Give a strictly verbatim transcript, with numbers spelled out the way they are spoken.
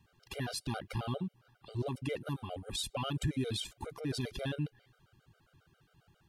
cast dot com. I love getting them. I'll respond to you as quickly as I can.